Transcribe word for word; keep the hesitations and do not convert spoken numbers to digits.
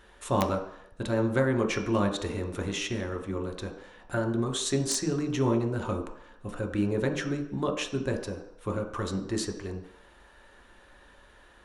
Father, that I am very much obliged to him for his share of your letter, and most sincerely join in the hope of her being eventually much the better for her present discipline.